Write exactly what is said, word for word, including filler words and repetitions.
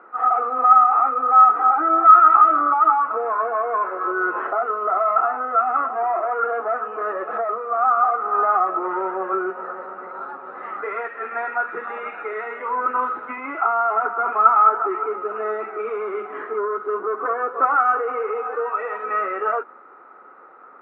मछली के यूनुस की आसमात किसने की यूसुफ को तारीफ में मेरा